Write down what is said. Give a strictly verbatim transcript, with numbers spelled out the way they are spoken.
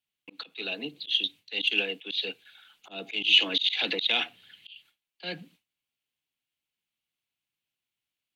隔壁了呢，就是再去了都是啊，平时上下的下，但